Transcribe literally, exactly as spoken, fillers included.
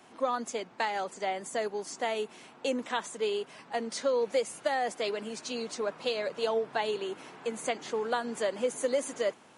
granted bail today and so will stay in custody until this Thursday when he's due to appear at the Old Bailey in central London. His solicitor